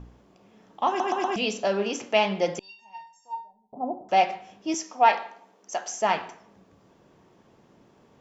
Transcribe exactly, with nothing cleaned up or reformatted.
All his energies already spent the day so when he comes back he's quite subsided.